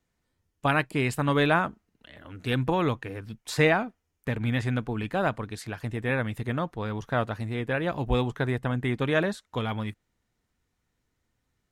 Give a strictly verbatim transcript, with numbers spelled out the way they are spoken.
para que esta novela, en un tiempo, lo que sea, termine siendo publicada. Porque si la agencia literaria me dice que no, puede buscar a otra agencia literaria o puedo buscar directamente editoriales con la modificación.